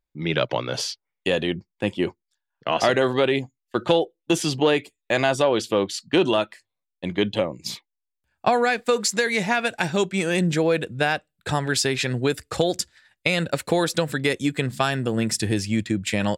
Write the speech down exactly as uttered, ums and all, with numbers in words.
meet up on this. Yeah, dude. Thank you. Awesome. All right, everybody. For Colt, this is Blake. And as always, folks, good luck and good tones. All right, folks, there you have it. I hope you enjoyed that conversation with Colt. And of course, don't forget, you can find the links to his YouTube channel